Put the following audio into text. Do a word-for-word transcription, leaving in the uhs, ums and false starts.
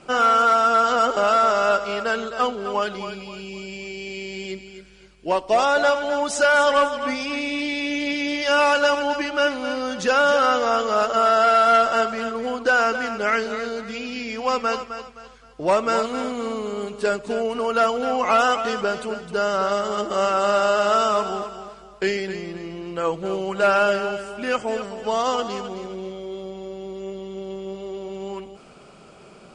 الأولين وقال موسى ربي أعلم بمن جاء بالهدى من عندي ومن, ومن تكون له عاقبة الدار إنه لا يفلح الظالمون.